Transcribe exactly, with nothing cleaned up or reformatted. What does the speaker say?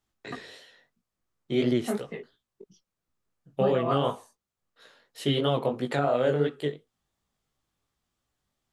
Y listo. Ok. Uy, Bueno, no. vas. Sí, no, complicado. A ver, ¿qué?